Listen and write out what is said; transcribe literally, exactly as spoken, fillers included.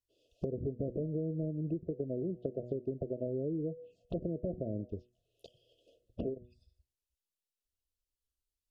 Por ejemplo, tengo una, un disco que me gusta, que hace tiempo que no había oído, esto me pasa antes. Pues,